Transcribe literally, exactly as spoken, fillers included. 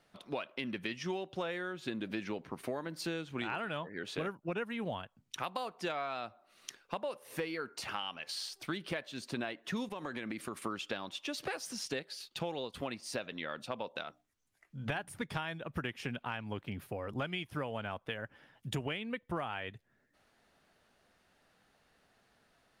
what, individual players, individual performances? What do you I don't know. Whatever, whatever you want. How about uh, how about Thayer Thomas? Three catches tonight. Two of them are going to be for first downs, just past the sticks. Total of twenty-seven yards. How about that? That's the kind of prediction I'm looking for. Let me throw one out there. DeWayne McBride